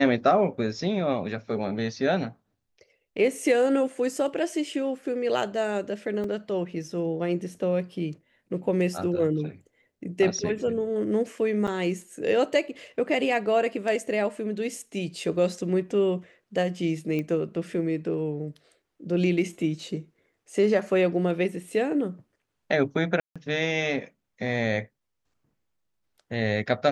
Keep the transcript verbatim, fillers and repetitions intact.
e tal, uma coisa assim? Ou já foi uma vez esse ano? Esse ano eu fui só para assistir o filme lá da, da Fernanda Torres, ou Ainda Estou Aqui, no começo Ah, do tá, ano. sei. E Ah, sei, depois eu sei. não, não fui mais. Eu até que eu quero ir agora que vai estrear o filme do Stitch. Eu gosto muito da Disney, do, do filme do, do Lilo e Stitch. Você já foi alguma vez esse ano? É, eu fui pra ver é, é, Capitão